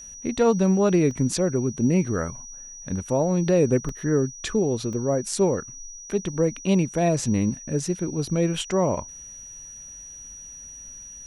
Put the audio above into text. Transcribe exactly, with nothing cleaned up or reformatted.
He told them what he had concerted with the Negro, and the following day they procured tools of the right sort, fit to break any fastening as if it was made of straw.